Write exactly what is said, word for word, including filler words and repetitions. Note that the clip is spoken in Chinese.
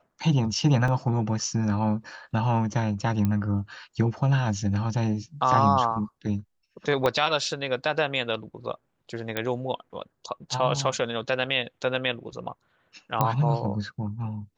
配点切点那个胡萝卜丝，然后然后再加点那个油泼辣子，然后再加点啊，醋。对。对，我加的是那个担担面的卤子，就是那个肉末，我超超超哦，市有那种担担面担担面卤子嘛。然哇，那个好不后错哦。